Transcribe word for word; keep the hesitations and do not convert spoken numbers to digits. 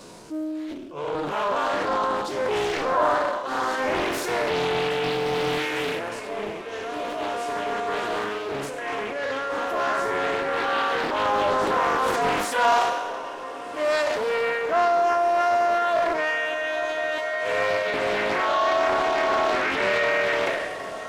Oh, how I long to be what I say.